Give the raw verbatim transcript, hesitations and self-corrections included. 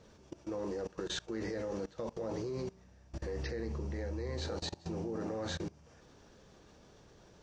Normally I put a squid head on the top one here and a tentacle down there, so it sits in the water nice and